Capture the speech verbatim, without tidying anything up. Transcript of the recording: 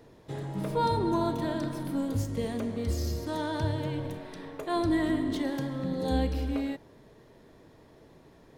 For mortals will stand beside an angel like you.